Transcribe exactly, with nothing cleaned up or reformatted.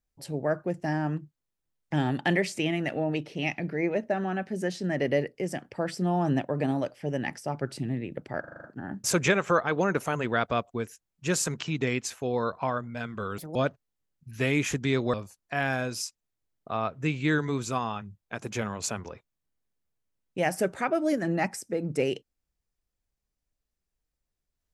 to work with them, um, understanding that when we can't agree with them on a position, that it, it isn't personal and that we're going to look for the next opportunity to partner. So Jennifer, I wanted to finally wrap up with just some key dates for our members, what they should be aware of as uh, the year moves on at the General Assembly. Yeah, so probably the next big date